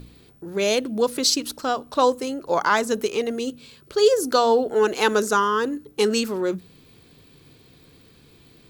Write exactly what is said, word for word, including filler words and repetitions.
Red Wolf in Sheep's Clothing or Eyes of the Enemy, please go on Amazon and leave a review.